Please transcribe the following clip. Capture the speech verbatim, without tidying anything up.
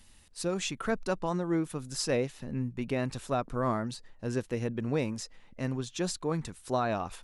So she crept up on the roof of the safe and began to flap her arms, as if they had been wings, and was just going to fly off.